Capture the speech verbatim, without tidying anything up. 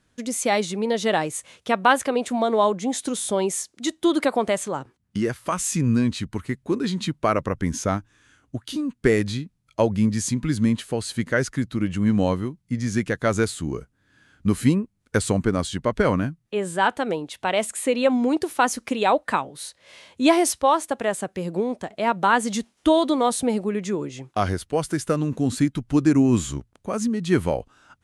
Judiciais de Minas Gerais, que é basicamente um manual de instruções de tudo que acontece lá. E é fascinante porque quando a gente para para pensar, o que impede alguém de simplesmente falsificar a escritura de um imóvel e dizer que a casa é sua? No fim, é só um pedaço de papel, né? Exatamente. Parece que seria muito fácil criar o caos. E a resposta para essa pergunta é a base de todo o nosso mergulho de hoje. A resposta está num conceito poderoso, quase medieval: